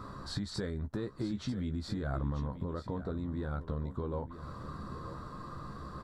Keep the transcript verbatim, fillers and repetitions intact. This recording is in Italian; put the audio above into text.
Si sente e i civili si armano, lo racconta l'inviato Nicolò